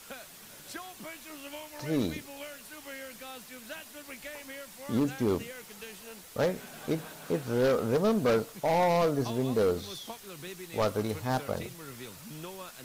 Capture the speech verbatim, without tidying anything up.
Show pictures of overweight people wearing superhero costumes. That's what we came here for. YouTube, the air conditioning. Right? It it re remembers all these windows. What really happened.